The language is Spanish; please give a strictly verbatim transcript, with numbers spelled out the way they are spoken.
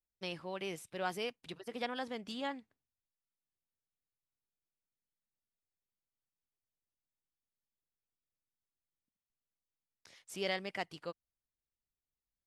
Mejores, pero hace, yo pensé que ya no las vendían. Sí, era el Mecatico.